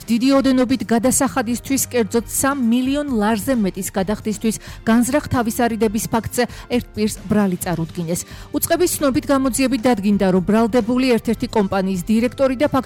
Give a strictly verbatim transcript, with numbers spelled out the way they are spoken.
დიდი ოდენობით გადასახადისთვის, კერძოდ სამ მილიონ ლარზე მეტის გადახდისთვის განზრახ თავისარიდების ფაქტზე ერთ პირს ბრალი წარუდგინეს. უწყების ცნობით გამოძიებით დადგინდა, რომ ბრალდებული ერთ-ერთი კომპანიის დირექტორი და